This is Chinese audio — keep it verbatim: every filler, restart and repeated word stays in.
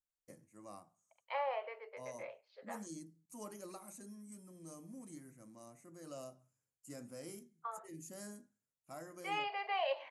是吧？哎，对对对对哦，对，是的。那你做这个拉伸运动的目的是什么？是为了减肥、嗯，健身，还是为了？对对对。